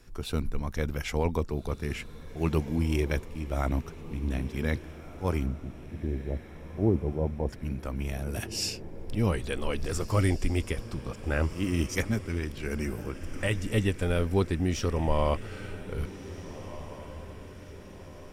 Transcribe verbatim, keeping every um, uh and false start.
Köszöntöm a kedves hallgatókat, és boldog új évet kívánok mindenkinek. Karin boldogabbat, mint amilyen lesz. Jaj, de nagy, de ez a Karinti miket tudott, nem? Igen, hát ő egy zseni volt. Egy, egyetlen volt egy műsorom a